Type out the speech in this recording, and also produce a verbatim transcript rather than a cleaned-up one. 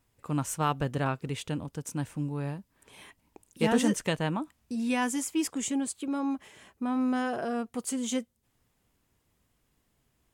jako na svá bedra, když ten otec nefunguje. Je já to ženské ze, téma? Já ze svých zkušeností mám, mám uh, pocit, že